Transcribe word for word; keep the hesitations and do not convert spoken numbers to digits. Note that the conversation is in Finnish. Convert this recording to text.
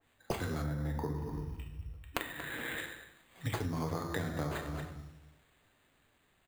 sellainen niin kuin, miten mä oon rakentaa